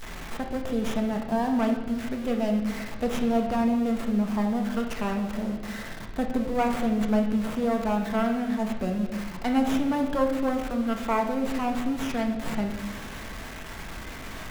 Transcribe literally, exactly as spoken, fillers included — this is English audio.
supplication that all might be forgiven that she had done in this in the home of her childhood, that the blessings might be sealed on her and her husband, and that she might go forth from her father's house in strength,